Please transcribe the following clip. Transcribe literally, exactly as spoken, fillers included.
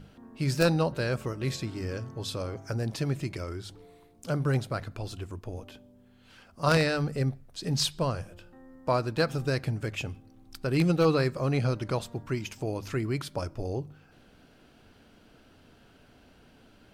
He's then not there for at least a year or so, and then Timothy goes and brings back a positive report. I am im- inspired by the depth of their conviction that even though they've only heard the gospel preached for three weeks by Paul,